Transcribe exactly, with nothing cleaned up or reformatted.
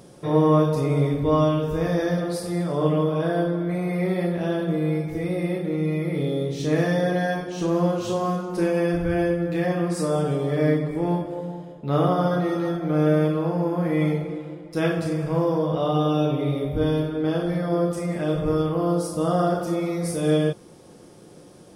Ότι παρθένσι όρο εμμήν αληθινή şeref şoşotte ben gerzari ekvu nanin menui tentiho ari ben mevioti ebrostati se